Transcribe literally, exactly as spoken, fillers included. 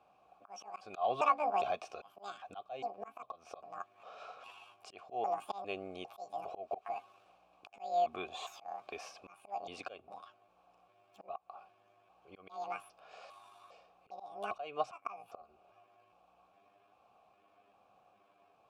青空に入ってた中井正和さんの地方年に報告という文章です。短いので、まあ、読みます。中井正和さん